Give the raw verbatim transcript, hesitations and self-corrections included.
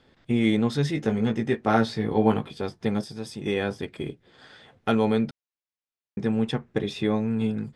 Y no sé si también a ti te pase, o bueno, quizás tengas esas ideas de que al momento de mucha presión